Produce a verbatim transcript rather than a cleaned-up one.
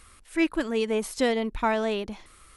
Frequently they stood and parleyed.